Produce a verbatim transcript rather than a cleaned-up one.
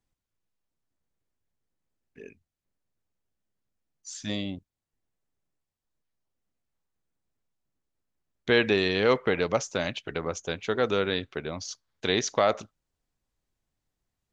Sim. Perdeu, perdeu bastante, perdeu bastante jogador aí, perdeu uns três, quatro.